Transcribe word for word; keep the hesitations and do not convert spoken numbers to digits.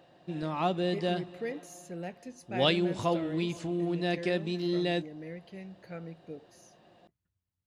عبده ويخوفونك بالذي